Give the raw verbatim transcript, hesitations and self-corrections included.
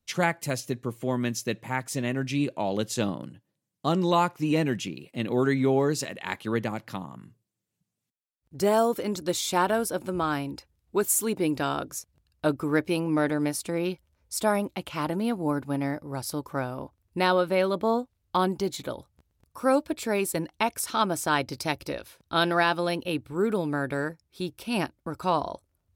track-tested performance that packs an energy all its own. Unlock the energy and order yours at Acura dot com. Delve into the shadows of the mind with Sleeping Dogs, a gripping murder mystery starring Academy Award winner Russell Crowe. Now available on digital. Crowe portrays an ex-homicide detective unraveling a brutal murder he can't recall.